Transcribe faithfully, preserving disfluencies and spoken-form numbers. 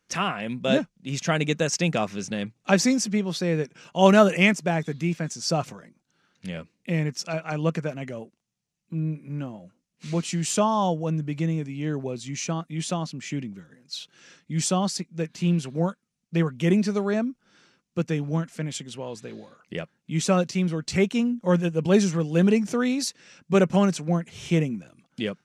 time, but yeah. he's trying to get that stink off of his name. I've seen some people say that, oh, now that Ant's back, the defense is suffering. Yeah. And it's I, I look at that and I go, no. What you saw when the beginning of the year was you saw, you saw some shooting variance. You saw that teams weren't, they were getting to the rim, but they weren't finishing as well as they were. Yep. You saw that teams were taking, or the, the Blazers were limiting threes, but opponents weren't hitting them. Yep.